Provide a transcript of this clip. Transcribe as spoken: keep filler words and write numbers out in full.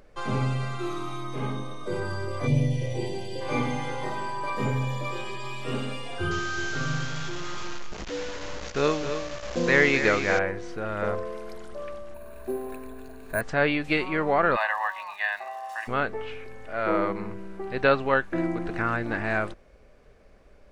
So, there you go, guys. Uh, that's how you get your water ladder working again, pretty much. Um, it does work with the kind that have